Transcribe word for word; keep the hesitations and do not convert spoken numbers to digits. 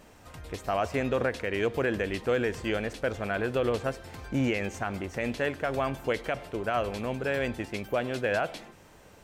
que estaba siendo requerido por el delito de lesiones personales dolosas, y en San Vicente del Caguán fue capturado un hombre de veinticinco años de edad